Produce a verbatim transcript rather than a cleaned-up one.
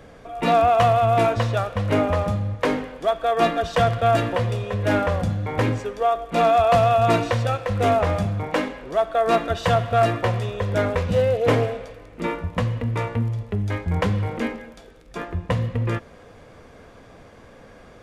Shaka, rocka, rocka, shaka for me now. It's a rocka, shaka, rocka, rocka, shaka for me now, yeah.